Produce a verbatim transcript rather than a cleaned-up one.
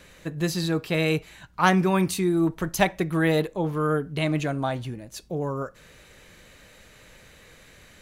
This is okay. I'm going to protect the grid over damage on my units, or